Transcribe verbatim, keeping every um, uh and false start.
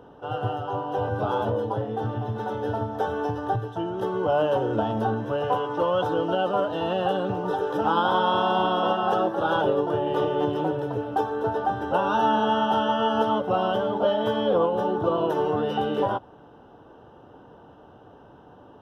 I'll fly away to a land where joys will never end. I'll fly away. I'll fly away, oh glory.